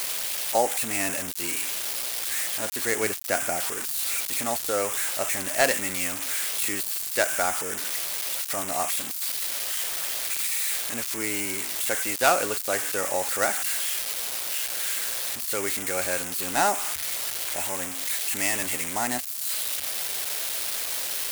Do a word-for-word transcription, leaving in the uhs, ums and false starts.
Alt, Command, and Z. And that's a great way to step backwards. You can also, up here in the Edit menu, choose Step Backwards from the options. And if we check these out, it looks like they're all correct. So we can go ahead and zoom out by holding Command and hitting minus.